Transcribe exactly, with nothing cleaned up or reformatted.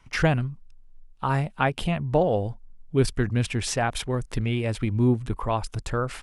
Trenham, I, I can't bowl, whispered Mister Sapsworth to me as we moved across the turf.